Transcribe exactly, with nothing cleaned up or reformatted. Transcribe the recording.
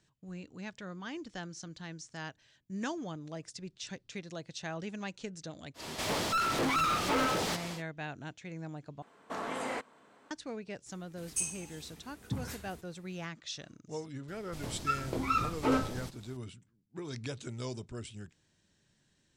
We we have to remind them sometimes that no one likes to be ch- treated like a child. Even my kids don't like to be treated. They're about not treating them like a ball. That's where we get some of those behaviors. So talk to us about those reactions. Well, you've got to understand, one of the things you have to do is really get to know the person you're